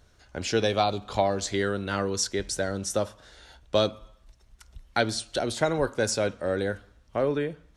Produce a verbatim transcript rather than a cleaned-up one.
I'm sure they've added cars here and narrow escapes there and stuff. But I was I was trying to work this out earlier. How old are you?